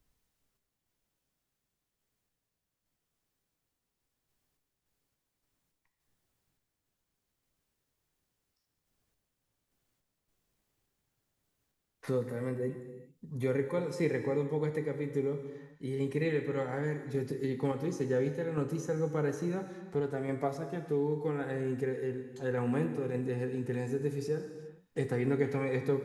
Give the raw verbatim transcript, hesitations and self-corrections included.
Totalmente. Yo recuerdo, sí, recuerdo un poco este capítulo y es increíble, pero a ver, yo, te- y como tú dices, ya viste la noticia algo parecido, pero también pasa que tú con la- el, incre- el- el aumento de la inte- inteligencia artificial, está viendo que esto, esto